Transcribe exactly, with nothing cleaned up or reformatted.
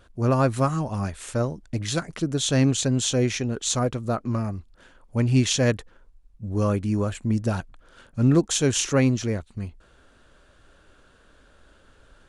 Well, I vow I felt exactly the same sensation at sight of that man, when he said, "Why do you ask me that?" and looked so strangely at me.